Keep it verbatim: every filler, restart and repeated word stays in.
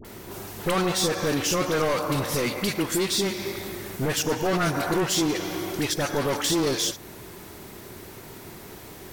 τόνισε περισσότερο την θεϊκή του φύση με σκοπό να αντικρούσει τις κακοδοξίες